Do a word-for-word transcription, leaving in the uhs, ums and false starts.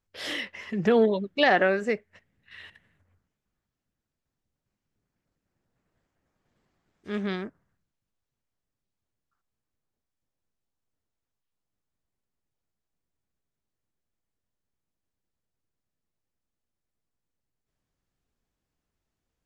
No, claro, sí. Ujú.